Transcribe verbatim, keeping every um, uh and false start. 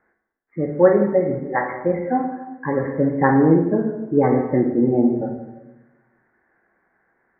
Se puede impedir el acceso a los pensamientos y a los sentimientos.